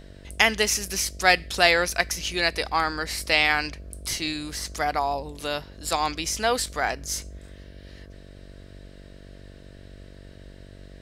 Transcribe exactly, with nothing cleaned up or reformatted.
And this is the spread players execute at the armor stand to spread all the zombie snow spreads.